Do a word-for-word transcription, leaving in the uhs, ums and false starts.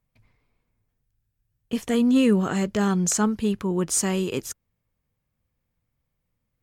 If they knew what I had done, some people would say it's